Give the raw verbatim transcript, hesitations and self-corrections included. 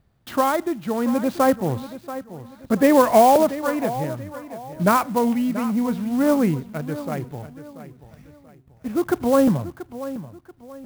tried to join the disciples, but they were all afraid of him, not believing he was really a disciple. And who could blame them?